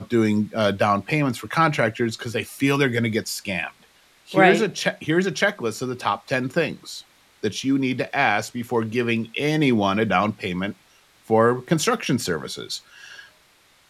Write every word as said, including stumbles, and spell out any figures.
doing uh, down payments for contractors because they feel they're going to get scammed. Here's right. a che- here's a checklist of the top ten things that you need to ask before giving anyone a down payment for construction services.